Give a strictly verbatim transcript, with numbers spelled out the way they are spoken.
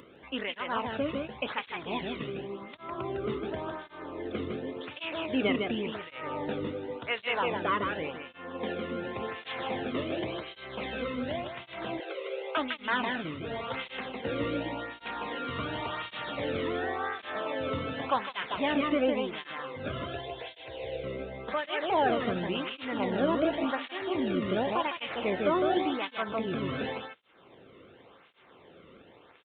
Y renovarse es aprender. Es divertirse. Es levantarse. Animarse. Contagiarse de vida. Por eso les invito a la nueva presentación del libro para que esté todo el día contigo.